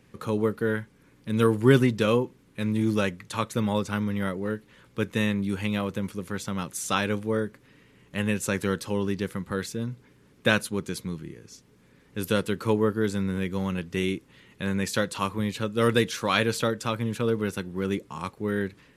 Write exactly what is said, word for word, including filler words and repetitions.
a coworker and they're really dope and you like talk to them all the time when you're at work, but then you hang out with them for the first time outside of work and it's like they're a totally different person. That's what this movie is. Is that they're coworkers and then they go on a date and then they start talking to each other, or they try to start talking to each other, but it's like really awkward